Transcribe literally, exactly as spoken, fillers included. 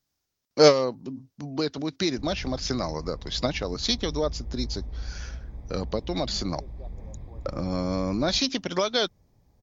Это будет перед матчем Арсенала, да. То есть сначала Сити в двадцать тридцать, потом Арсенал. На Сити предлагают